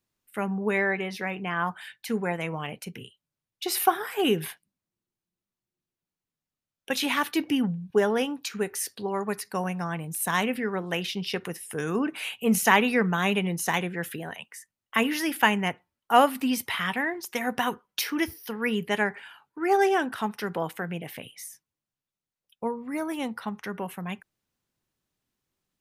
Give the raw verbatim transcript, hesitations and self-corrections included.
from where it is right now to where they want it to be. Just five. But you have to be willing to explore what's going on inside of your relationship with food, inside of your mind, and inside of your feelings. I usually find that of these patterns, there are about two to three that are really uncomfortable for me to face or really uncomfortable for my